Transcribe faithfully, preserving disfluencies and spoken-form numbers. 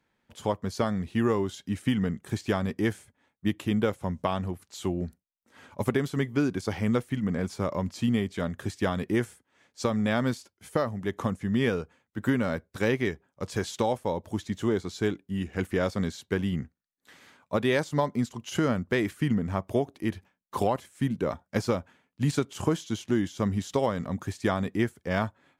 optrådt med sangen Heroes i filmen Christiane F. Wir Kinder vom Bahnhof Zoo. Og for dem, som ikke ved det, så handler filmen altså om teenageren Christiane F., som nærmest før hun bliver konfirmeret, begynder at drikke og tage stoffer og prostituere sig selv i halvfjerdsernes Berlin. Og det er som om instruktøren bag filmen har brugt et gråt filter, altså lige så trøstesløs som historien om Christiane F. er,